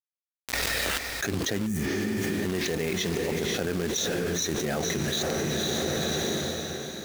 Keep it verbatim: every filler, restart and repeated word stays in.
Continue in the direction of the pyramid, said the alchemist.